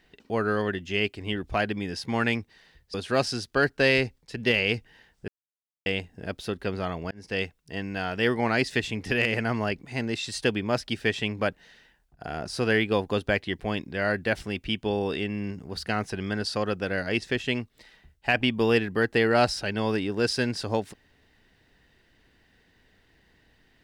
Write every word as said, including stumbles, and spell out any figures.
order over to Jake, and he replied to me this morning. So it's Russ's birthday today. The episode comes out on Wednesday, and uh, they were going ice fishing today, and I'm like, man, they should still be muskie fishing, but uh, so there you go. It goes back to your point. There are definitely people in Wisconsin and Minnesota that are ice fishing. Happy belated birthday, Russ. I know that you listen, so hopefully